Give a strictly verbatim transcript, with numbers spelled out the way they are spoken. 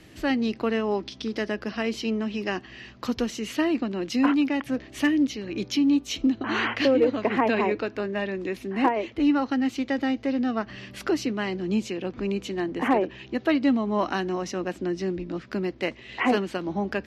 さにこれをお聞きいただく配信の日が今年最後のじゅうにがつさんじゅういちにちの火曜日ということになるんですね、はい、で今お話しいただいているのは少し前のにじゅうろくにちなんですけど、はい、やっぱりでももうあのお正月の準備も含めて、はい、寒さも本格